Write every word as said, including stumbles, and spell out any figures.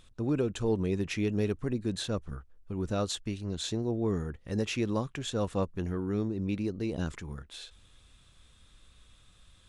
The widow told me that she had made a pretty good supper, but without speaking a single word, and that she had locked herself up in her room immediately afterwards.